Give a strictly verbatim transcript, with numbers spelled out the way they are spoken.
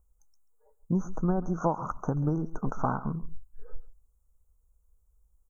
nicht mehr die Worte mild und warm.